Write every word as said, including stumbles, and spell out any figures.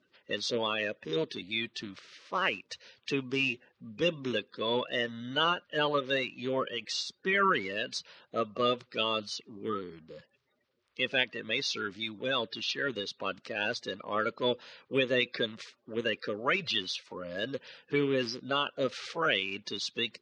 And so I appeal to you to fight, to be biblical, and not elevate your experience above God's Word. In fact, it may serve you well to share this podcast and article with a conf- with a courageous friend who is not afraid to speak